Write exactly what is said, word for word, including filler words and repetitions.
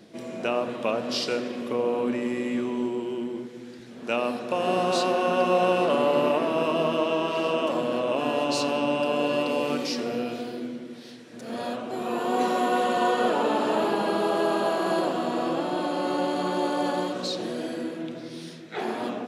Da pacem coriu, da pacem, da pacem.